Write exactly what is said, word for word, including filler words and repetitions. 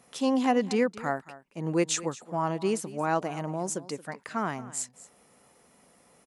King had a deer park in which were quantities of wild animals of different kinds.